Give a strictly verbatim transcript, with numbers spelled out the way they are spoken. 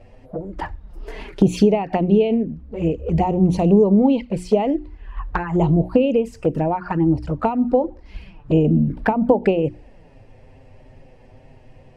junta. Quisiera también eh, dar un saludo muy especial a las mujeres que trabajan en nuestro campo, eh, campo que